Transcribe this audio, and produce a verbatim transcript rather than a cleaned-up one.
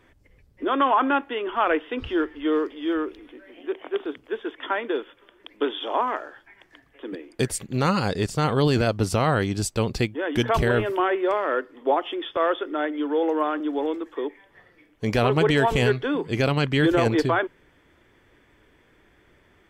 No, no, I'm not being hot. I think you're you're you're. This is this is kind of bizarre to me. It's not. It's not really that bizarre. You just don't take yeah, good care of. Yeah, you come lay in my yard watching stars at night, and you roll around, you roll in the poop. And got what, on my beer can. It got on my beer you know, can if too. I'm,